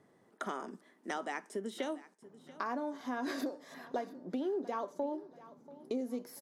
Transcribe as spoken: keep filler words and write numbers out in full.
calm. Now back to the show. I don't have, like, being doubtful is